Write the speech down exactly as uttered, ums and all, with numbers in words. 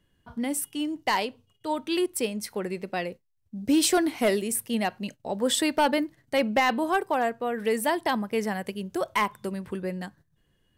আপনার skin type totally change করে দিতে পারে। ভীষণ হেলদি স্কিন আপনি অবশ্যই পাবেন, তাই ব্যবহার করার পর রেজাল্ট আমাকে জানাতে কিন্তু একদমই ভুলবেন না।